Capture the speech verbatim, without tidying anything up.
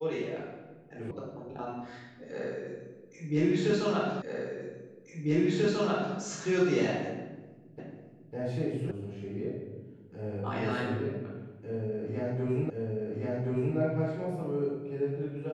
oraya. Yani falan e, belli bir süre sonra e, belli bir süre sonra sıkıyordu yani. Yani şey istiyorsun şeyi, e, Aynen aynen. konseri. E, yani gözün e, yani gözünden kaçmazsa böyle kelepiri düzen